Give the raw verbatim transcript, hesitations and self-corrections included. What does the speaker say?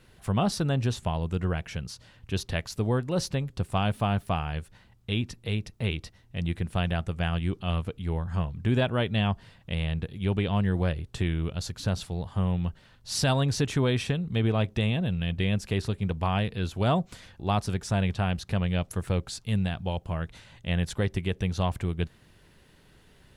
from us, and then just follow the directions. Just text the word listing to five five five, eight eight eight, and you can find out the value of your home. Do that right now, and you'll be on your way to a successful home selling situation, maybe like Dan, and in Dan's case, looking to buy as well. Lots of exciting times coming up for folks in that ballpark, and it's great to get things off to a good